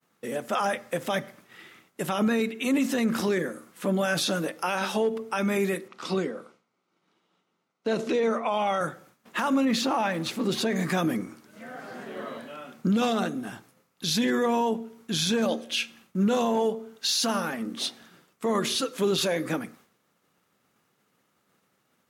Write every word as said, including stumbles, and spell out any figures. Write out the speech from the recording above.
If I if I if I made anything clear from last Sunday, I hope I made it clear that there are how many signs for the second coming? Zero. None. Zero. Zilch. No signs for for the second coming.